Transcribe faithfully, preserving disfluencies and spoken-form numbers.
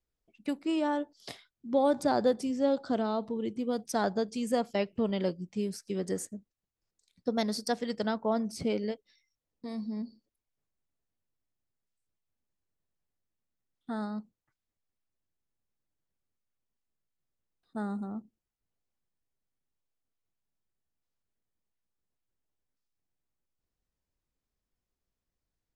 क्योंकि यार बहुत ज्यादा चीजें खराब हो रही थी, बहुत ज्यादा चीजें अफेक्ट होने लगी थी उसकी वजह से। तो मैंने सोचा फिर इतना कौन झेले। हम्म हम्म। हाँ हाँ हाँ।